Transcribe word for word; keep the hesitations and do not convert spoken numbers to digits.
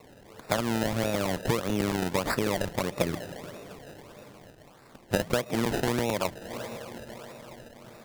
أنها تعي بصيرة القلب فتكلف نيره